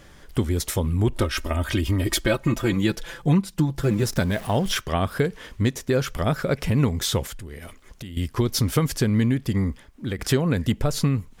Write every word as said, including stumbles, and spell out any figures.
Du wirst von muttersprachlichen Experten trainiert und du trainierst deine Aussprache mit der Spracherkennungssoftware. Die kurzen fünfzehnminütigen Lektionen, die passen